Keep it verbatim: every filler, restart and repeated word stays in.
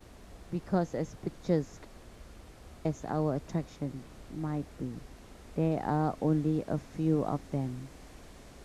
because as picturesque as our attraction might be, there are only a few of them.